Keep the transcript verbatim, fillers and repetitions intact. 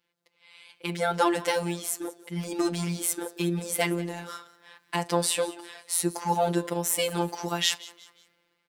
Eh bien, dans le taoïsme, l'immobilisme est mis à l'honneur. Attention, ce courant de pensée n'encourage